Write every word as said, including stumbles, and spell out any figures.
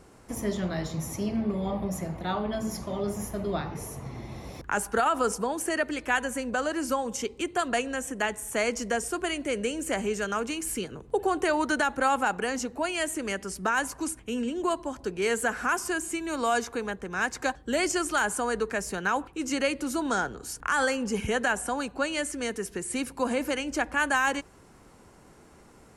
regionais de ensino, no órgão central e nas escolas estaduais. As provas vão ser aplicadas em Belo Horizonte e também na cidade sede da Superintendência Regional de Ensino. O conteúdo da prova abrange conhecimentos básicos em língua portuguesa, raciocínio lógico em matemática, legislação educacional e direitos humanos, além de redação e conhecimento específico referente a cada área